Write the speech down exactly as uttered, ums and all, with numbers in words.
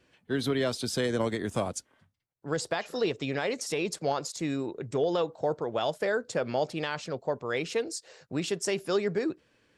Here's what he has to say, then I'll get your thoughts. Respectfully, if the United States wants to dole out corporate welfare to multinational corporations, we should say, fill your boot.